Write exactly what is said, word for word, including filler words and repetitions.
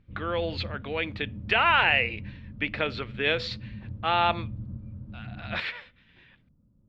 girls are going to die because of this. Um, uh,